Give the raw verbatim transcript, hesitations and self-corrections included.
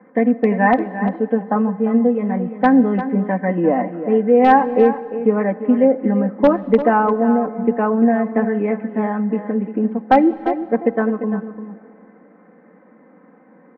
Dar y pegar, nosotros estamos viendo y analizando distintas realidades. La idea es llevar a Chile lo mejor de cada uno, de cada una de estas realidades que se han visto en distintos países, respetando como